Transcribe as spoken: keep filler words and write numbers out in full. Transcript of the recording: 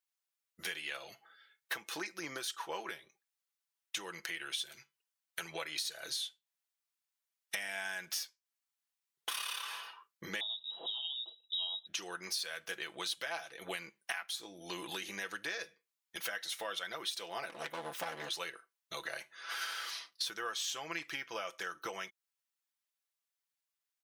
video completely misquoting Jordan Peterson and what he says. And Jordan said that it was bad, when absolutely he never did. In fact, as far as I know, he's still on it, like over five years later. Okay. So there are so many people out there going